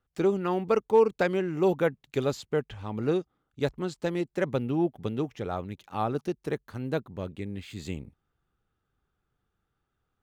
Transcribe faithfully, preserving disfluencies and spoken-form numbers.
تٔرہ نومبر کوٚر تٔمہِ لوہ گڑھ قلعس پٮ۪ٹھ حملہٕ، یتھ منٛز تٔمہِ ترٛےٚ بندوق، بندوق چلاونٕکۍ آلہٕ تہٕ ترٛےٚ خندق باغیین نِش زیٖنۍ۔